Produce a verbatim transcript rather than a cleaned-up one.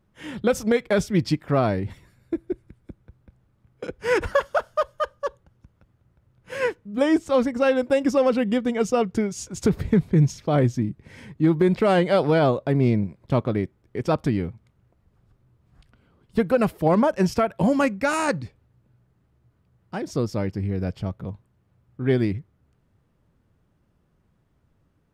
Let's make S V G cry. Blaze so excited. Thank you so much for gifting us up to to Pimpin Spicy. You've been trying. Oh, well, I mean, Chocolate. It's up to you. You're gonna format and start. Oh my God! I'm so sorry to hear that, Choco. Really.